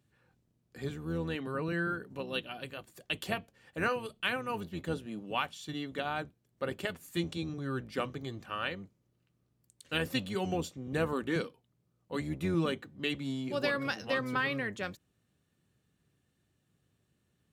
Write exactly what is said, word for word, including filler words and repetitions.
his real name earlier, but like I got, I kept, and I don't, I don't know if it's because we watched City of God, but I kept thinking we were jumping in time, and I think you almost never do, or you do like maybe. Well, they're mi- they're minor jumps.